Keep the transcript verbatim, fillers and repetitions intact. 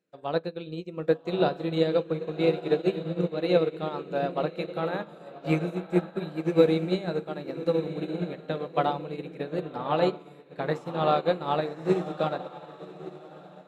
வழக்குகள் நீதிமன்றத்தில் அதிரடியாக போய்கொண்டே இருக்கிறது. இன்னும் வரை அவருக்கான அந்த வழக்கிற்கான இறுதி தீர்ப்பு இதுவரையுமே அதுக்கான எந்த ஒரு முடிவும் எட்டப்படாமல் இருக்கிறது. நாளை கடைசி நாளாக நாளை வந்து இதுக்கான